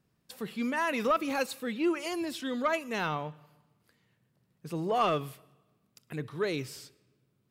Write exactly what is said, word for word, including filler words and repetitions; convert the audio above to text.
for humanity, the love he has for you in this room right now, is a love and a grace